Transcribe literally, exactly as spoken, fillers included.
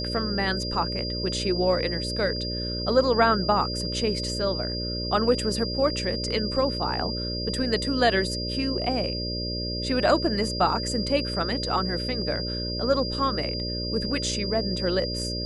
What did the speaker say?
from a man's pocket, which she wore in her skirt, a little round box of chased silver, on which was her portrait in profile between the two letters Q A. She would open this box and take from it, on her finger, a little pomade, with which she reddened her lips,